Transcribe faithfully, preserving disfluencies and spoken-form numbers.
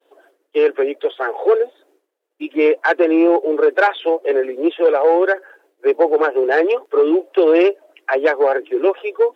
que es el proyecto Sanjones, y que ha tenido un retraso en el inicio de las obras de poco más de un año, producto de hallazgos arqueológicos